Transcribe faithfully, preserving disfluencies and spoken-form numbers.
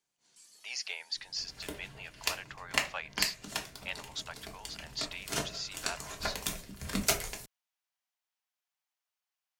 These games consisted mainly of gladiatorial fights, animal spectacles, and staged sea battles.